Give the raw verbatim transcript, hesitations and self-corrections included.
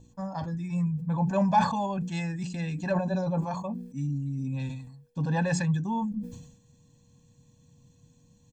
Aprendí, me compré un bajo porque dije, quiero aprender a tocar bajo. Y eh, tutoriales en YouTube.